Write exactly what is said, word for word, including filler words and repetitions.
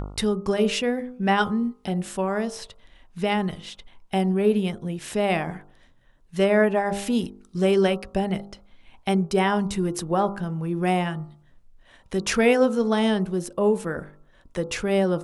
till glacier, mountain, and forest vanished and radiantly fair. There at our feet lay Lake Bennett, and down to its welcome we ran. The trail of the land was over, the trail of